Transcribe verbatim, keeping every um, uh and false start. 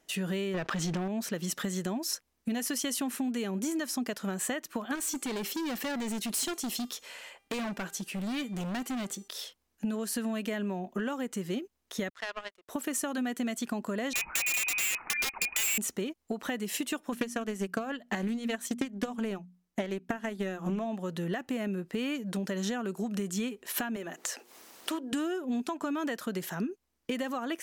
assurer la présidence, la vice-présidence. Une association fondée en dix-neuf cent quatre-vingt-sept pour inciter les filles à faire des études scientifiques et en particulier des mathématiques. Nous recevons également Laure Ethévé, qui après avoir été professeure de mathématiques en collège, auprès des futurs professeurs des écoles à l'université d'Orléans. Elle est par ailleurs membre de l'A P M E P, dont elle gère le groupe dédié Femmes et Maths. Toutes deux ont en commun d'être des femmes et d'avoir l'expérience